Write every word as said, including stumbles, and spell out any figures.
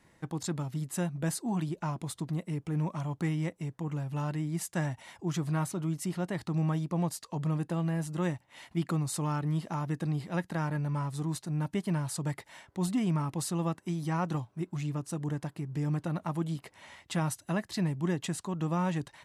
Potřeba více bez uhlí a postupně i plynu a ropy je i podle vlády jisté. Už v následujících letech tomu mají pomoct obnovitelné zdroje. Výkon solárních a větrných elektráren má vzrůst na pětinásobek. Později má posilovat i jádro. Využívat se bude taky biometan a vodík. Část elektřiny bude Česko dovážet.